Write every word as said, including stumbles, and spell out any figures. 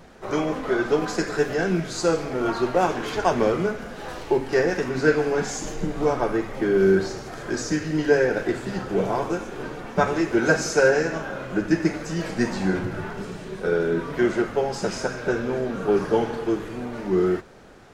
Donc, euh, donc c'est très bien, nous sommes au bar du Cher Ammon, au Caire, et nous allons ainsi pouvoir avec euh, Sylvie Miller et Philippe Ward parler de Lasser, le détective des dieux, euh, que je pense un certain nombre d'entre vous euh,